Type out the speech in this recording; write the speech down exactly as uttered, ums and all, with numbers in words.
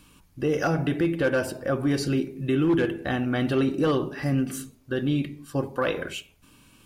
They are depicted as obviously deluded and mentally ill, hence the need for prayers.